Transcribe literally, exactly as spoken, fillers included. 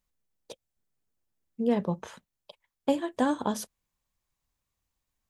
Sünger Bob. Eğer daha az